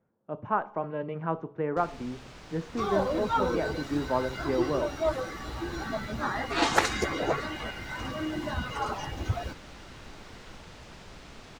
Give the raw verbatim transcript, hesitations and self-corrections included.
Apart from learning how to play rugby, the students also get to do volunteer work.